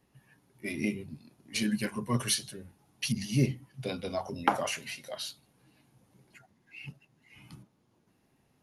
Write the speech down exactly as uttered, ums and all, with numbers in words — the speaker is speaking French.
Et, et j'ai lu quelque part que c'est un pilier de, de la communication efficace.